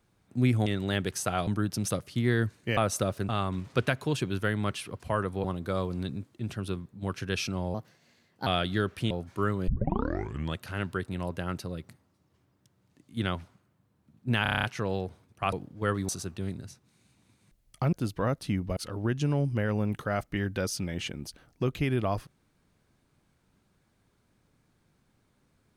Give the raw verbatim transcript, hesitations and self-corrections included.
we home in lambic style and brewed some stuff here, yeah. a lot of stuff. And um, but that coolship is very much a part of what I want to go. And in, in terms of more traditional uh, European brewing, and like kind of breaking it all down to like, you know, natural process where we want of doing this. Hunt is brought to you by Original Maryland Craft Beer Destinations, located off